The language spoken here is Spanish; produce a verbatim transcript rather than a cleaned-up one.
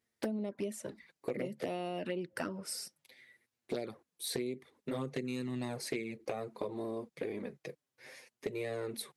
en una pieza. Correcto. Estar el caos. Claro, sí, no tenían una, sí, estaban cómodos previamente. Tenían sus